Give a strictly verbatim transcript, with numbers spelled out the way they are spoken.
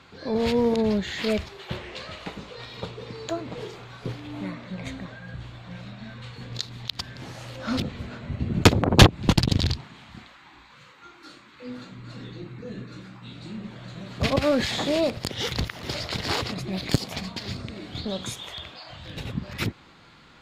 Oh shit. Don't. Nah, let's go. Oh shit. What's next? Next.